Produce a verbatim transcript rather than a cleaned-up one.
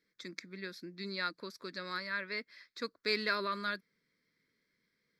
Çünkü biliyorsun dünya koskocaman yer ve çok belli alanlar